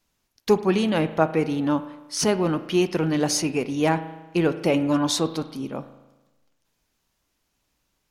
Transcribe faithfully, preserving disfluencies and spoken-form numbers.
Topolino e Paperino seguono Pietro nella segheria e lo tengono sotto tiro.